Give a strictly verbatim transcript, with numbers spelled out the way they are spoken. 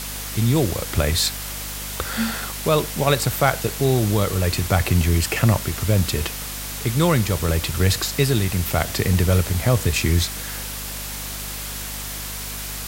in your workplace? Well, while it's a fact that all work-related back injuries cannot be prevented, ignoring job-related risks is a leading factor in developing health issues